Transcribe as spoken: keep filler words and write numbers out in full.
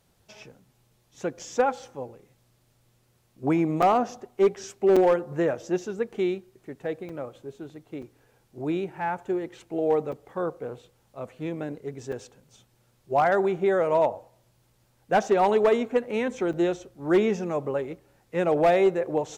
successfully, we must explore this. This is the key. If you're taking notes, this is the key. We have to explore the purpose of human existence. Why are we here at all? That's the only way you can answer this reasonably in a way that will